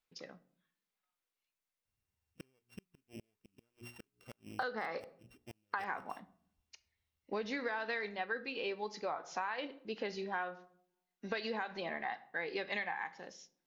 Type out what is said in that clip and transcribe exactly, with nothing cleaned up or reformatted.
too. Okay, I have one. Would you rather never be able to go outside because you have, but you have the internet, right? You have internet access,